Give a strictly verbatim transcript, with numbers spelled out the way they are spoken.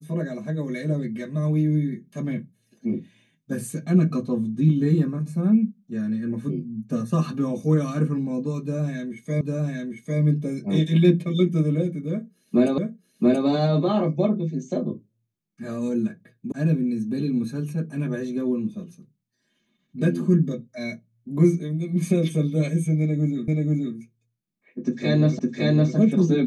اتفرج على حاجه والعيله بيتجمعوا وي وي تمام. مم. بس انا كتفضيل ليا مثلا، يعني المفروض مم. انت صاحبي واخويا عارف الموضوع ده، يعني مش فاهم ده، يعني مش فاهم انت آه. ايه اللي انت قلته دلوقتي ده. ما انا ما انا ب- بعرف برضه في السبب. هقول لك، انا بالنسبه لي المسلسل انا بعيش جو المسلسل، مم. بدخل ببقى جزء من المسلسل ده، احس ان انا جزء، ان انا جزء. طب تتخيل نفسك تتخيل نفسك بدخل، شخصية